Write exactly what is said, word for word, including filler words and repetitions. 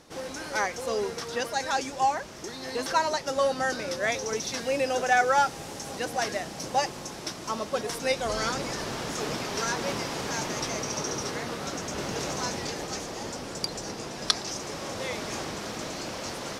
All right, so just like how you are, just kind of like the Little Mermaid, right? Where she's leaning over that rock, just like that. But I'm gonna put the snake around you so we can grab it and have that head over there. Just like that. There you go.